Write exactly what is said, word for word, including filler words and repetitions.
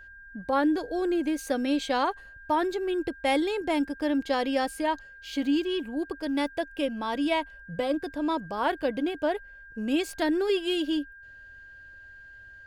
बंद होने दे समें शा पंज मिंट पैह्लें बैंक कर्मचारी आसेआ शरीरी रूप कन्नै धक्के मारियै बैंक थमां बाह्‌र कड्ढने पर में सटन्न होई गेई ही।